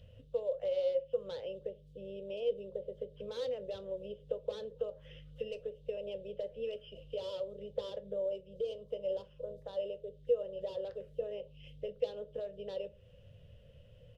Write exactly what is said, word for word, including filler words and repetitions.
Eh, insomma, in questi mesi, in queste settimane abbiamo visto quanto sulle questioni abitative ci sia un ritardo evidente nell'affrontare le questioni, dalla questione del piano straordinario